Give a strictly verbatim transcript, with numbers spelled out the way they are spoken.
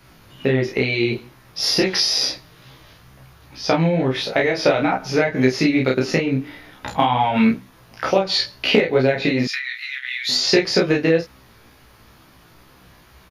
There's a six, somewhere, I guess uh, not exactly the C V, but the same um, clutch kit was actually six of the discs.